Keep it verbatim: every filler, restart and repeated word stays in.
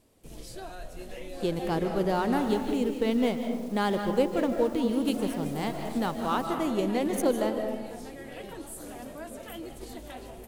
எனக்கு அறுபது ஆனா எப்படி இருப்பேன்னு நாலு புகைப்படம் போட்டு யூகிக்க சொன்னேன். நான் பார்த்ததை என்னன்னு சொல்ல?